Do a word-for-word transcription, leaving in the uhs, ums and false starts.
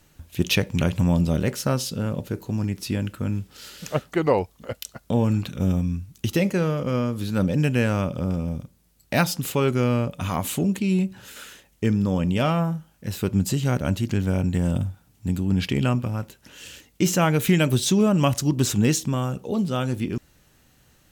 Wir checken gleich nochmal unser Alexas, äh, ob wir kommunizieren können. Ach, genau. Und ähm, ich denke, äh, wir sind am Ende der äh, ersten Folge Haarfunky im neuen Jahr. Es wird mit Sicherheit ein Titel werden, der eine grüne Stehlampe hat. Ich sage vielen Dank fürs Zuhören, macht's gut, bis zum nächsten Mal und sage wie immer